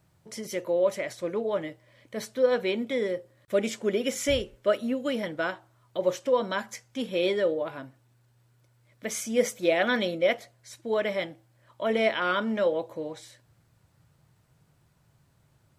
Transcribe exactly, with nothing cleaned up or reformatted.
tid til at gå over til astrologerne, der stod og ventede, for de skulle ikke se, hvor ivrig han var, og hvor stor magt de havde over ham. Hvad siger stjernerne i nat? Spurgte han, og lagde armene over kors.